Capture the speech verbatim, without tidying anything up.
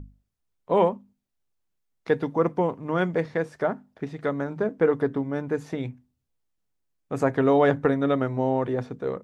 O que tu cuerpo no envejezca físicamente, pero que tu mente sí. O sea, que luego vayas perdiendo la memoria, se te va.